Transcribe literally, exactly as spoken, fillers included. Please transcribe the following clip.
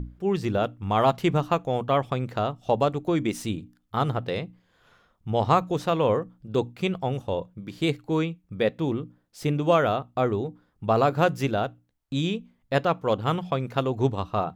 পুৰ জিলাত মাৰাঠী ভাষা কওঁতাৰ সংখ্যা সবাতোকৈ বেছি, আনহাতে মহাকোশালৰ দক্ষিণ অংশ, বিশেষকৈ বেতুল, ছিন্দৱাড়া আৰু বালাঘাট জিলাত ই এটা প্ৰধান সংখ্যালঘু ভাষা।